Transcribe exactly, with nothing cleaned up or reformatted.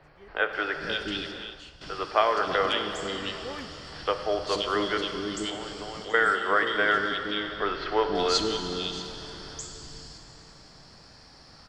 After the catch, there's a powder coating. Stuff holds up real good. Wear is right there where the swivel is.